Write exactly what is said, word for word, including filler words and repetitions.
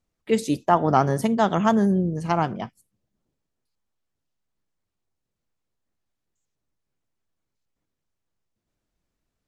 바뀔 수 있다고 나는 생각을 하는 사람이야.